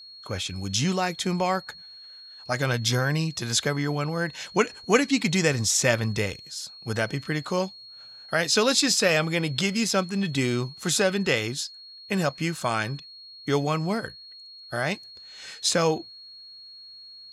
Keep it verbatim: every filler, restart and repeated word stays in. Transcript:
Question. Would you like to embark like on a journey to discover your one word? What, what if you could do that in seven days? Would that be pretty cool? All right. So let's just say I'm going to give you something to do for seven days and help you find your one word. All right. So